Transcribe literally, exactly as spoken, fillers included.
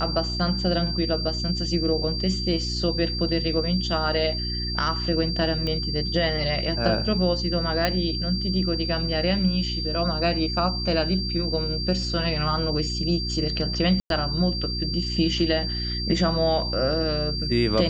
abbastanza tranquillo, abbastanza sicuro con te stesso per poter ricominciare a frequentare ambienti del genere. E a tal Eh, proposito, magari non ti dico di cambiare amici, però magari fatela di più con persone che non hanno questi vizi, perché altrimenti sarà molto più difficile, diciamo, eh, sì, va